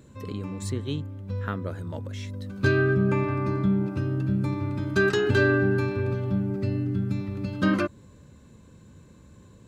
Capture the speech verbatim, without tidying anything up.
طی موسیقی همراه ما باشید.